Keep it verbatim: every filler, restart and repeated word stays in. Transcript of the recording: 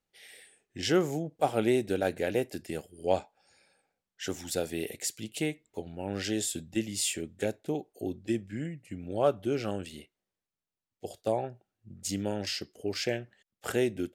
Je vous parlais de la galette des rois. Je vous avais expliqué qu'on mangeait ce délicieux gâteau au début du mois de janvier. Pourtant, dimanche prochain, près de